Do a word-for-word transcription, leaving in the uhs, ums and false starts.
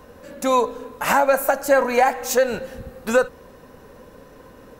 to have a, such a reaction to the